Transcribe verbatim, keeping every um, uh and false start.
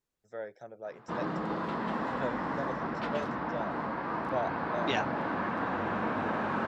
very kind of like intellectual. You know, none of it's written down. But um, yeah.